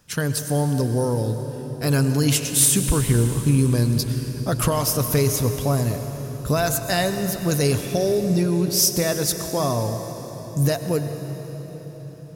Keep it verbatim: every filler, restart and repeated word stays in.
transformed the world, and unleashed superhero humans across the face of the planet. Glass ends with a whole new status quo that would